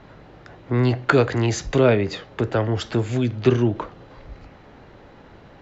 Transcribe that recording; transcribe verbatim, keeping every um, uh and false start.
никак не исправить потому что вы друг